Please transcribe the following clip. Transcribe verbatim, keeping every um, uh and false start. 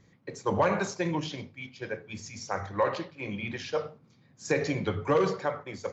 It's the one distinguishing feature that we see psychologically in leadership, setting the growth companies apart.